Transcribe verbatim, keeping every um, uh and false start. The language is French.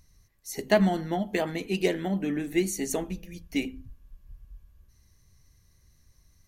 Cet amendement permet également de lever ces ambiguïtés.